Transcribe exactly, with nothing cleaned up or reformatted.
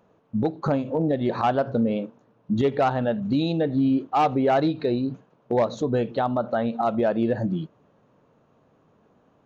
बुख ऐं उन जी हालत में जेका हिन दीन जी आबियारी कई उहा सुबह क़यामत ताईं आबियारी रहंदी।